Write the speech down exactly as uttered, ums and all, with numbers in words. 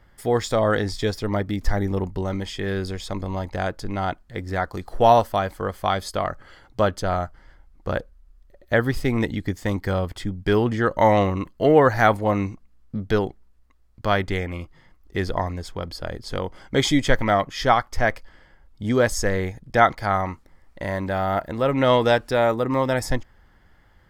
Four star is just there might be tiny little blemishes or something like that to not exactly qualify for a five star. But uh, but everything that you could think of to build your own or have one built by Danny is on this website. So make sure you check them out, shock tech U S A dot com, and uh, and let them know that uh, let them know that I sent you.